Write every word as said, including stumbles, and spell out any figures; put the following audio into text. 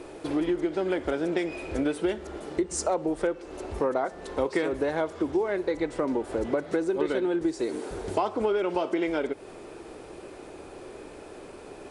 Will you give them like presenting in this way? It's a buffet product. Okay. So they have to go and take it from buffet, but presentation right. will be same.